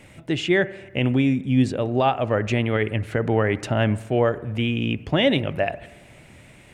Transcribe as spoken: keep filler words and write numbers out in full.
this year, and we use a lot of our January and February time for the planning of that.